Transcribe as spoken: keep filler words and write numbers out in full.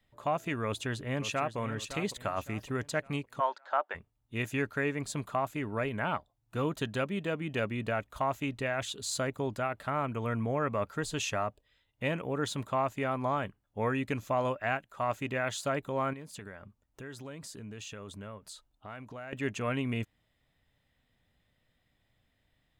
Coffee roasters and roasters shop owners and taste coffee through a technique called cupping. If you're craving some coffee right now, go to w w w dot coffee dash cycle dot com to learn more about Chris's shop and order some coffee online. Or you can follow at coffee dash cycle on Instagram. There's links in this show's notes. I'm glad you're joining me.